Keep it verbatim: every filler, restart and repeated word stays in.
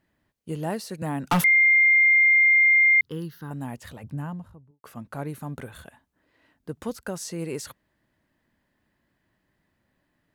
Je luistert naar een af... Eva naar het gelijknamige boek van Carrie van Brugge. De podcastserie is...